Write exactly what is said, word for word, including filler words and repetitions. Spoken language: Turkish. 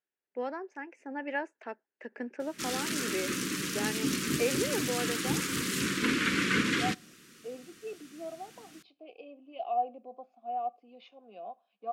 Bu adam sanki sana biraz tak takıntılı falan gibi. Yani evli mi bu arada? Ya, evli diye biliyorum ama hiç de evli, aile babası hayatı yaşamıyor. Ya